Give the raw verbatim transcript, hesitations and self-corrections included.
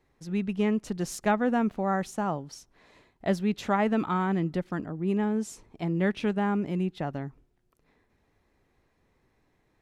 As we begin to discover them for ourselves, as we try them on in different arenas and nurture them in each other.